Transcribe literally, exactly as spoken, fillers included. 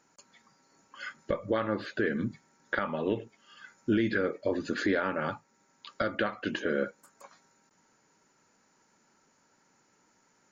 But one of them, Kamal, leader of the Fianna, abducted her.